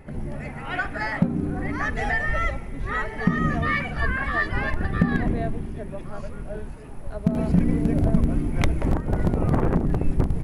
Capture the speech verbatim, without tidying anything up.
Aber